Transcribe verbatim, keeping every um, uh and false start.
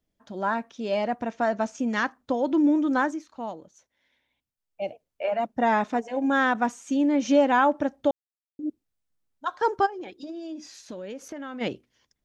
lá que era para vacinar todo mundo nas escolas. Era, era para fazer uma vacina geral para todo mundo. Uma campanha. Isso, esse nome aí.